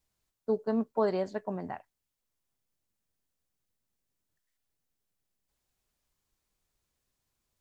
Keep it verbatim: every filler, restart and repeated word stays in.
¿Tú qué me podrías recomendar?